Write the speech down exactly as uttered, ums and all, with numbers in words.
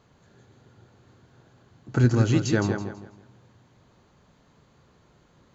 Предложи тему.